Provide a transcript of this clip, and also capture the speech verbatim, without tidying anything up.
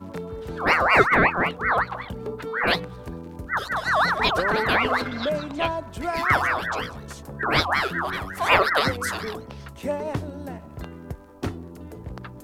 Cadillac.